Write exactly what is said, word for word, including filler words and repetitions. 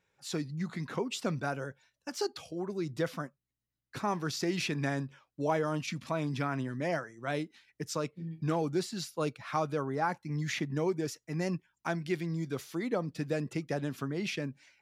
so you can coach them better. That's a totally different conversation than why aren't you playing Johnny or Mary, right? It's like, mm-hmm. no, this is like how they're reacting. You should know this. And then I'm giving you the freedom to then take that information